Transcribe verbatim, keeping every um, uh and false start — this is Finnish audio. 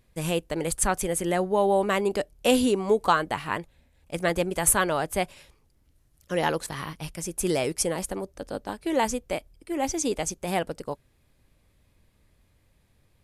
se heittäminen. Sitten sä oot siinä silleen, wow, wow, mä en niin kuin ehin mukaan tähän, että mä en tiedä mitä sanoa. Että se oli aluksi vähän ehkä sitten silleen yksinäistä, mutta tota, kyllä, sitten, kyllä se siitä sitten helpotti koko